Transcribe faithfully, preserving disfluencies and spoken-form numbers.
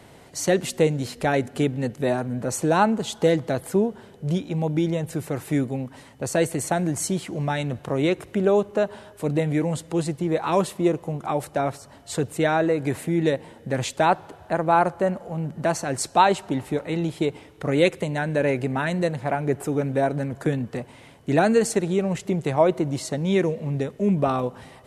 Selbstständigkeit geebnet werden. Das Land stellt dazu die Immobilien zur Verfügung. Das heißt, es handelt sich um einen Projektpilot, vor dem wir uns positive Auswirkungen auf das soziale Gefühl der Stadt erwarten und das als Beispiel für ähnliche Projekte in andere Gemeinden herangezogen werden könnte. Die Landesregierung stimmte heute die Sanierung und den Umbau